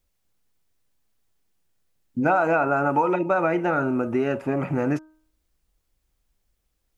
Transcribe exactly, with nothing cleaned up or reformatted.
لا لا لا، انا بقول لك بقى بعيدا عن الماديات، فاهم؟ احنا